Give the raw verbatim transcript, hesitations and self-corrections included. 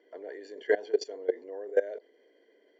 I'm not using transmit, so I'm going to ignore that.